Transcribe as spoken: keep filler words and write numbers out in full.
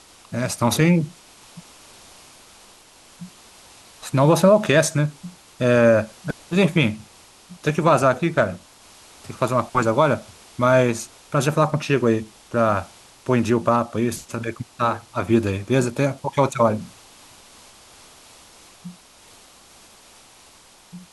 né? Senão você, senão você enlouquece, né? É, mas enfim, tem que vazar aqui, cara. Tem que fazer uma coisa agora. Mas prazer falar contigo aí, pra pôr em dia o papo aí, saber como tá a vida aí, beleza? Até qualquer outra hora.